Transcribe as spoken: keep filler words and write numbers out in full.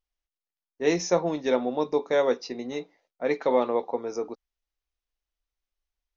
Yahise ahungira mu modoka y'abakinnyi ariko abantu bakomeza gusaka.